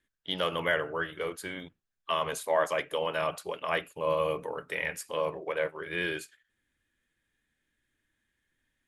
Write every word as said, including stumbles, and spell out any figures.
you know, no matter where you go to, um, as far as like going out to a nightclub or a dance club or whatever it is.